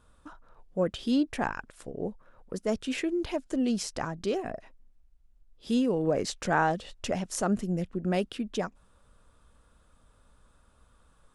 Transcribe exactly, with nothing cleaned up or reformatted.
What he tried for was that you shouldn't have the least idea. He always tried to have something that would make you jump.